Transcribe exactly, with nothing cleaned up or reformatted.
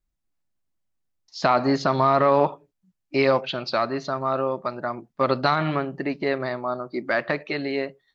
शादी समारोह। A option शादी समारोह। पंद्रह प्रधानमंत्री के मेहमानों की बैठक के लिए।